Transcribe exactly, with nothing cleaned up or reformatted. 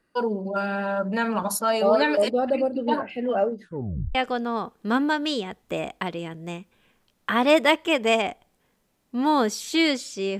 وبنعمل عصاير اه ونعمل الموضوع ده الحاجات برضو بيبقى كلها. حلو قوي. 英語のマンマミーヤってあるやんね。あれだけでもう終始